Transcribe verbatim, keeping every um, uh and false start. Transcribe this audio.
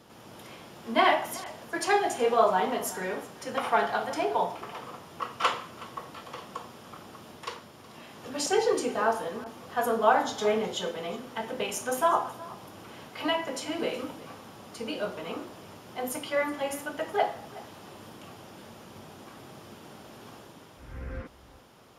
Next, return the table alignment screw to the front of the table. The Precision two thousand has a large drainage opening at the base of the saw. Connect the tubing to the opening and secure in place with the clip.